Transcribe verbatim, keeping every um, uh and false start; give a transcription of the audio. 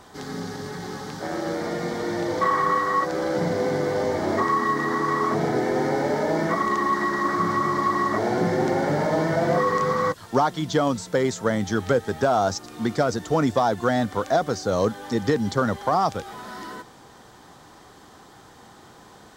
Rocky Jones Space Ranger bit the dust because at twenty-five grand per episode, it didn't turn a profit.